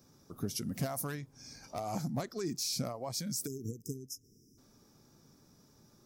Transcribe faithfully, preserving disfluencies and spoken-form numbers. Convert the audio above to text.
for Christian McCaffrey. Uh, Mike Leach, uh, Washington State head coach.